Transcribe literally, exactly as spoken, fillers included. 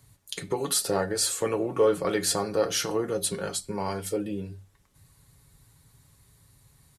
Geburtstages von Rudolf Alexander Schröder zum ersten Mal verliehen.